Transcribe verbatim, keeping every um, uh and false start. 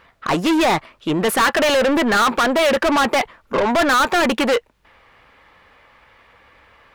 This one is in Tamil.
ஐய, இந்த சாக்கடையில இருந்து நான் பந்தை எடுக்க மாட்டேன். ரொம்ப நாத்தம் அடிக்குது.